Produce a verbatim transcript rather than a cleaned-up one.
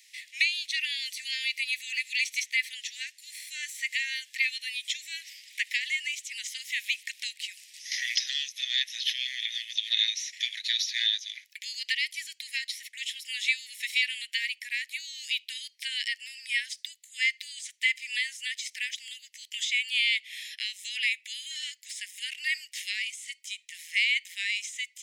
Мениджъра на националните ни волейболисти Стефан Чолаков сега трябва да ни чува. Така ли е наистина? София вика Токио. Здравейте, чувам много добре аз. Въпреки разстоянието. Благодаря ти за това, че се включваш на живо в ефира на Дарик Радио и то от едно място, което за теб и мен значи страшно много по отношение волейбола. Ако се върнем двайсет и две, двайсет